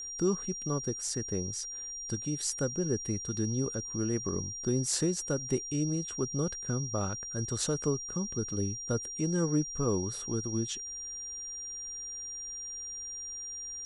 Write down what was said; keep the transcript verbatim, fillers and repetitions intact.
two hypnotic sittings to give stability to the new equilibrium, to insist that the image would not come back, and to settle completely that inner repose with which